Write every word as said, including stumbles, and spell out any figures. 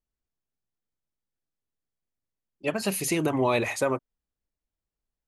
يا باشا الفسيخ ده موال حسابك.